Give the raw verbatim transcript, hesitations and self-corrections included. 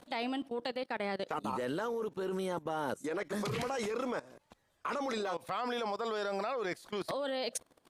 Diamond போட்டதே கிடையாது. இதெல்லாம் ஒரு பெருமையா பாஸ்? எனக்கு பெருமைடா எருமை. அடமுடியல ஃபேமிலில முதல் வைரங்கனால ஒரு எக்ஸ்க்ளூசிவ் ஒரு